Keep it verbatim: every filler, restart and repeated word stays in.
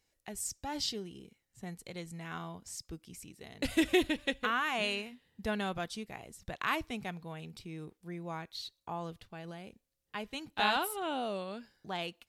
especially since it is now spooky season. I don't know about you guys, but I think I'm going to rewatch all of Twilight. I think that's oh. like